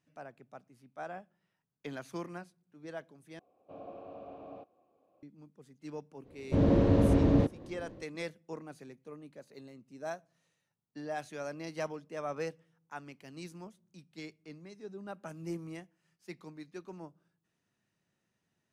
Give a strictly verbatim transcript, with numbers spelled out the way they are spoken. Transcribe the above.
para que participara en las urnas, tuviera confianza. Muy positivo porque sin siquiera tener urnas electrónicas en la entidad, la ciudadanía ya volteaba a ver a mecanismos y que en medio de una pandemia se convirtió como